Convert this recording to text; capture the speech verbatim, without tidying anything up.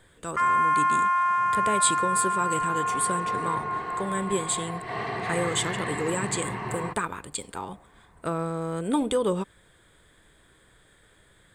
到达了目的地。他戴起公司发给他的橘色安全帽、公安变心，还有小小的油压剪跟大把的剪刀。呃，弄丢的话。